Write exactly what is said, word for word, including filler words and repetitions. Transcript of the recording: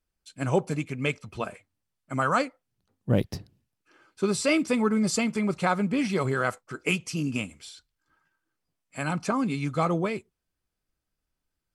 and hope that he could make the play. Am I right? Right. So the same thing, we're doing the same thing with Cavan Biggio here after eighteen games. And I'm telling you, you got to wait.